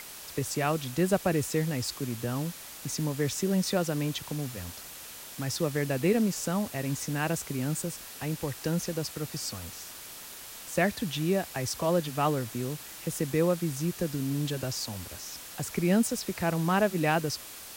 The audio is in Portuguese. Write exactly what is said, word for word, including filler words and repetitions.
especial de desaparecer na escuridão e se mover silenciosamente como o vento. Mas sua verdadeira missão era ensinar às crianças a importância das profissões. Certo dia, a escola de Valorville recebeu a visita do Ninja das Sombras. As crianças ficaram maravilhadas